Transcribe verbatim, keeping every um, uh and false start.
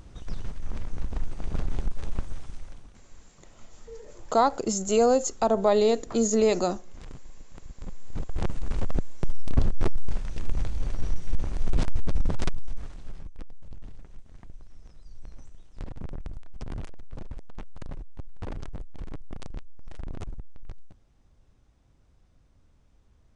как сделать арбалет из лего?